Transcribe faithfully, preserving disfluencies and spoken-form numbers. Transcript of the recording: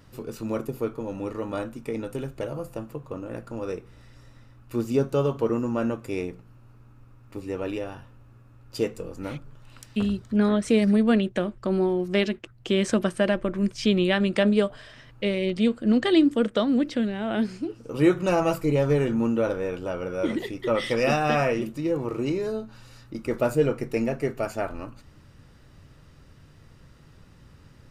Su muerte fue como muy romántica y no te lo esperabas tampoco, ¿no? Era como de, pues dio todo por un humano que, pues le valía chetos, ¿no? Y no, sí, es muy bonito como ver que eso pasara por un Shinigami. En cambio, eh, Ryuk nunca le importó mucho nada. Ryuk nada más quería ver el mundo arder, la verdad. Así como que de, ay, estoy aburrido y que pase lo que tenga que pasar, ¿no?